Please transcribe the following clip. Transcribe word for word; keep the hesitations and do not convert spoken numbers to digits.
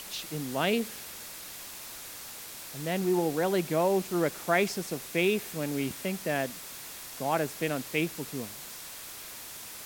in life. And then we will really go through a crisis of faith when we think that God has been unfaithful to us.